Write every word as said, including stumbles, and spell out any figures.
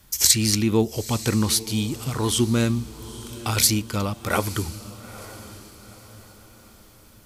střízlivou opatrností a rozumem a říkala pravdu.